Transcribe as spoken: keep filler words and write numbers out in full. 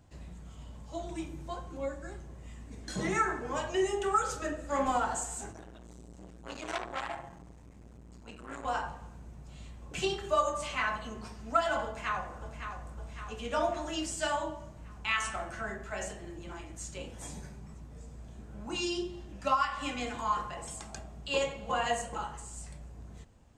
Holy fuck, Margaret. They're wanting an endorsement from us. Well, you know what? We grew up. Pink votes have incredible power. power, power. If you don't believe so, ask our current president of the United States. We got him in office. It was us.